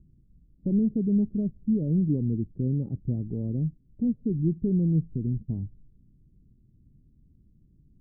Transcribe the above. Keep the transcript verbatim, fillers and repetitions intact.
Somente a democracia anglo-americana, até agora, conseguiu permanecer em paz.